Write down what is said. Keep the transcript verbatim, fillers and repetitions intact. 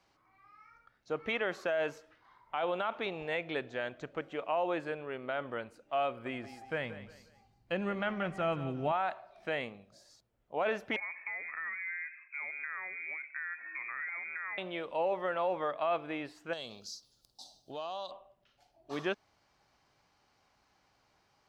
So Peter says, I will not be negligent to put you always in remembrance of these things. In remembrance of what things? What is Peter telling you over and over of these things? Well, we just